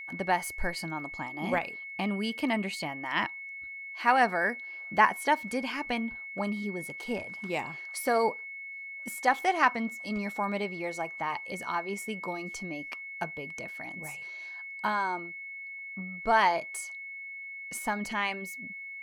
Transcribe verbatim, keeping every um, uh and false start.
the best person on the planet. Right. And we can understand that. However, that stuff did happen when he was a kid. Yeah. So stuff that happens in your formative years like that is obviously going to make a big difference. Right. Um, but sometimes